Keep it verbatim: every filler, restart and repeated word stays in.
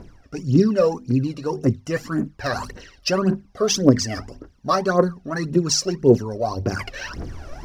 but you know you need to go a different path. Gentlemen, personal example. My daughter wanted to do a sleepover a while back.